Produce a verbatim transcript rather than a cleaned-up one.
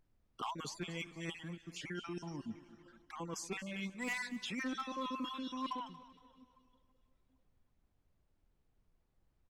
Gonna sing in June. Gonna sing in June.